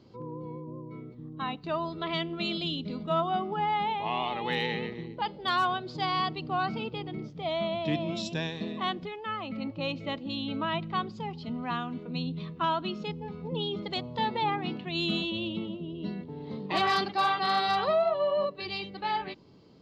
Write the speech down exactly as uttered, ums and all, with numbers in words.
I told my Henry Lee to go away, far away. But now I'm sad because he didn't stay. Didn't stay. And tonight, in case that he might come searching round for me, I'll be sitting beneath the bitterberry tree. And around the corner, ooh, beneath the berry